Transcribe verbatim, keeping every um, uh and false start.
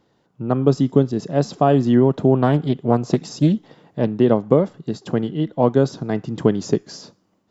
Number sequence is S five zero two nine eight one six C and date of birth is twenty eight August nineteen twenty six